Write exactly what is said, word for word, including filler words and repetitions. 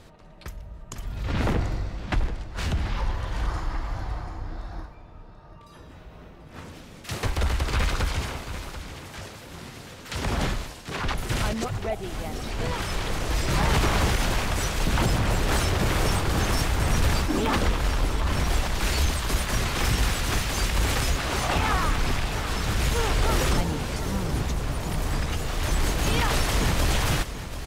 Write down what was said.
I'm not ready yet.